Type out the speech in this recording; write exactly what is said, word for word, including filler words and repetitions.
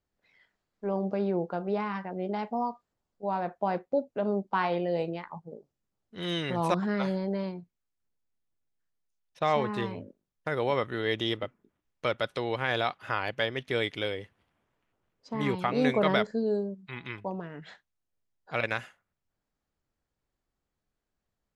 ลงไปอยู่กับย่ากับนี้ได้เพราะว่ากลัวแบบปล่อยปุ๊บแล้วมันไปเลยเงี้ยโอ้โหอืมร้องไห้เศร้านะแน่เศร้าๆใช่จริงถ้าเกิดว่าแบบอยู่ดีๆแบบเปิดประตูให้แล้วหายไปไม่เจออีกเลยใช่มีอยู่ครั้งยิ่งหนึ่งก็แบบกว่านั้นคืออืมอืมกลัวหมาอะไรนะ